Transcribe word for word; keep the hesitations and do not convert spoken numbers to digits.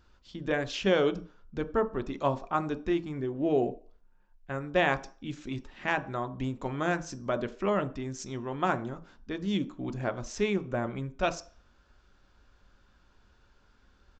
He then showed the propriety of undertaking the war, and that if it had not been commenced by the Florentines in Romagna, the duke would have assailed them in Tuscany.